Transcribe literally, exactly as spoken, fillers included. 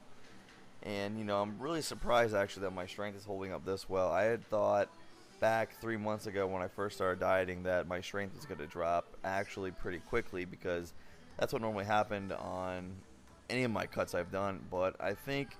And, you know, I'm really surprised, actually, that my strength is holding up this well. I had thought back three months ago when I first started dieting that my strength was going to drop actually pretty quickly, because that's what normally happened on any of my cuts I've done. But I think